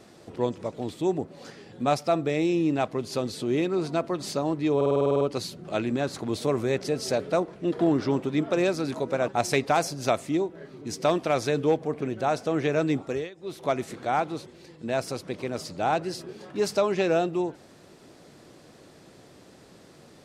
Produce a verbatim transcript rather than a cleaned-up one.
pronto para consumo, mas também na produção de suínos e na produção de outros alimentos, como sorvetes, etcétera. Então, um conjunto de empresas e cooperativas aceitaram esse desafio, estão trazendo oportunidades, estão gerando empregos qualificados nessas pequenas cidades e estão gerando